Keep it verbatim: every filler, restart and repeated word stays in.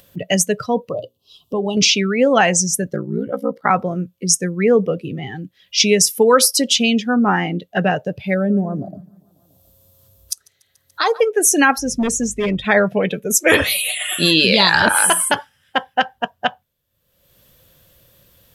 as the culprit. But when she realizes that the root of her problem is the real boogeyman, she is forced to change her mind about the paranormal. I think the synopsis misses the entire point of this movie. Yeah. Yes.